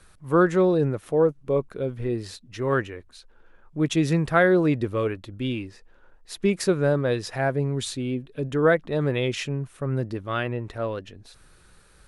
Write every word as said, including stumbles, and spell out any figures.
Virgil, in the fourth book of his Georgics, which is entirely devoted to bees, speaks of them as having received a direct emanation from the divine intelligence.